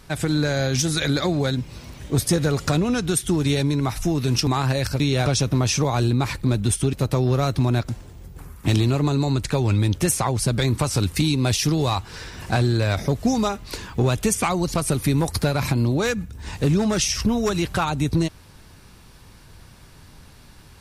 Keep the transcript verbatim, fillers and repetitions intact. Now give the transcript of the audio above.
في الجزء الأول أستاذ القانون الدستوري أمين محفوظ نشوف معها آخرية نقاشة مشروع المحكمة الدستورية تطورات مناقشة اللي نورمالمون متكون من تسعة وسبعين فصل في مشروع الحكومة وتسعة فصل في مقترح النواب. اليوم شنو اللي قاعد يتناقش